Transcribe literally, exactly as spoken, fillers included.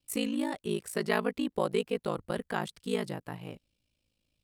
سیلیا ایک سجاوٹی پودے کے طور پر کاشت کیا جاتا ہے۔